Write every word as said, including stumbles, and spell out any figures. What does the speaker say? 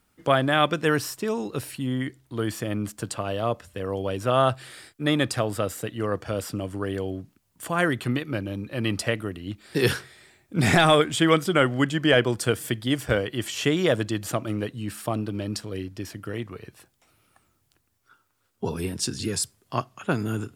by now, but there are still a few loose ends to tie up. There always are. Nina tells us that you're a person of real fiery commitment and, and integrity. Yeah. Now, she wants to know, would you be able to forgive her if she ever did something that you fundamentally disagreed with? Well, the answer is yes. I, I don't know that